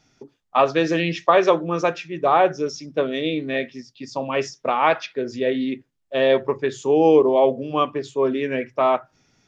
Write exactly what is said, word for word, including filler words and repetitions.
Às vezes a gente faz algumas atividades assim também, né, que, que são mais práticas, e aí é, o professor ou alguma pessoa ali, né, que está